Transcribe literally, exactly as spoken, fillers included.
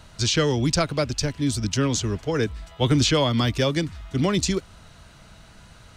It's a show where we talk about the tech news with the journalists who report it. Welcome to the show. I'm Mike Elgin. Good morning to you.